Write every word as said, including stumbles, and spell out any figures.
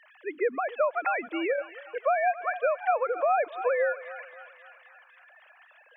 To give myself an idea, if I ask myself how would a vibe square?